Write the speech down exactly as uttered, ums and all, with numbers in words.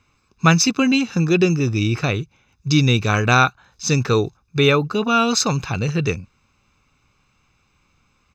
मानसिफोरनि होंगो-दोंगो गैयैखाय दिनै गार्डआ जोंखौ बेयाव गोबाव सम थानो होदों।